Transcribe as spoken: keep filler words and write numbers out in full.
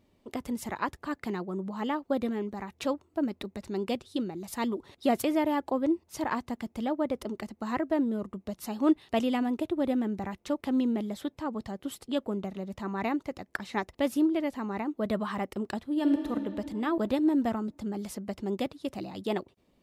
ቀትን ስርዓት ካከናወኑ በኋላ ወደ መንበራቸው በመጡበት መንገድ ይመለሳሉ። ያጼ ዘርዓ ያዕቆብን ስርዓት ተከትለው ወደ ጥምቀት ባህር በሚወርዱበት ሳይሆን በሌላ መንገድ ወደ መንበራቸው ከሚመለሱት ታቦታት ውስጥ የጎንደር ልደታ ማርያም ተጠቃሽ ናት። በዚህም ልደታ ማርያም ወደ ባህረ ጥምቀቱ የምትወርድበትና ወደ መንበሯ የምትመለስበት መንገድ የተለያየ ነው።